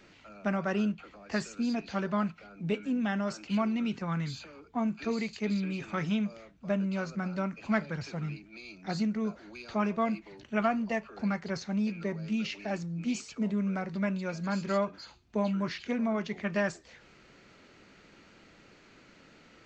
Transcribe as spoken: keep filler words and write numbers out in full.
بنابراین تصمیم طالبان به این معناست که ما نمیتوانیم آنطوری که میخواهیم به نیازمندان کمک برسانیم. از این رو طالبان روند کمک رسانی به بیش از بیست میلیون مردم نیازمند را با مشکل مواجه کرده است